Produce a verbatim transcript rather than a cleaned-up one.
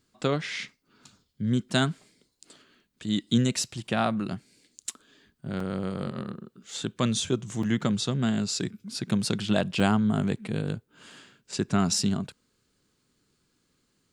Toche, mi-temps, puis inexplicable. Euh, c'est pas une suite voulue comme ça, mais c'est, c'est comme ça que je la jamme avec euh, ces temps-ci, en tout cas.